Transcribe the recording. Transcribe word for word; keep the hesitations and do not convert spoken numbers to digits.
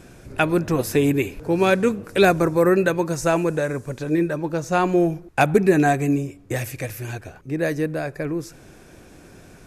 abin tausayi ne, kuma duk labarbarun da muka samu da rahotannin da muka samu abin da na gani ya fi karfin haka, gidajen da aka rusa